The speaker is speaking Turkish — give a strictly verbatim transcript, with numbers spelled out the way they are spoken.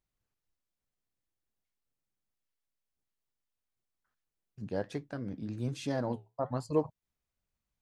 Gerçekten mi? İlginç yani. O nasıl robot?